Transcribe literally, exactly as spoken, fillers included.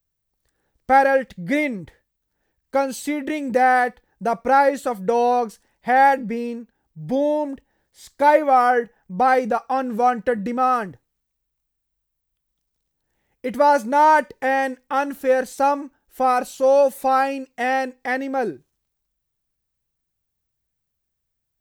Parrot grinned, considering that the price of dogs had been boomed skyward by the unwanted demand. It was not an unfair sum for so fine an animal.